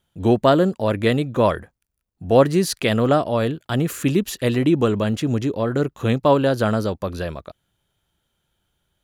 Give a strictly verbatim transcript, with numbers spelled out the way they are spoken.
गोपालन organic guard, Borges canola oil आनी Philips LED. बल्बांची म्हजी ऑर्डर खंय पावल्या जाणा जावपाक जाय म्हाका.